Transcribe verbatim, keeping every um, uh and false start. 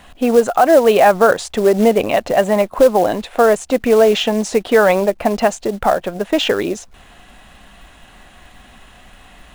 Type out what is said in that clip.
He was utterly averse to admitting it as an equivalent for a stipulation securing the contested part of the fisheries.